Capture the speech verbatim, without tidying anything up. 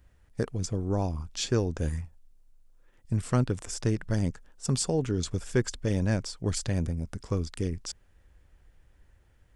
It was a raw, chill day. In front of the state bank, some soldiers with fixed bayonets were standing at the closed gates.